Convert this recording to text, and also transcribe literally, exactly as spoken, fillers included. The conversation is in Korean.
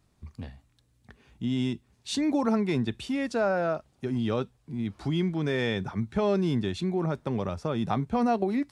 네. 이 신고를 한 게 이제 피해자 이, 여, 이 부인분의 남편이 이제 신고를 했던 거라서 이 남편하고 일,